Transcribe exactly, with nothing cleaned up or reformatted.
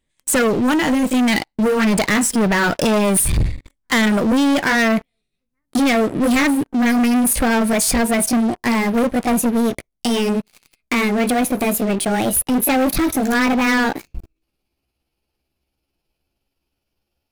So one other thing that we wanted to ask you about is um, we are, you know, we have Romans twelve, which tells us to uh, weep with those who weep and uh, rejoice with those who rejoice. And so we've talked a lot about